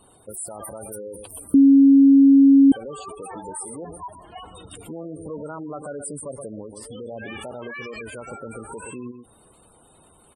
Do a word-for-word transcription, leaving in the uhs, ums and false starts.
questa frase și copii, desigur. E un program la care țin foarte mult, de reabilitarea locurilor de joacă pentru copii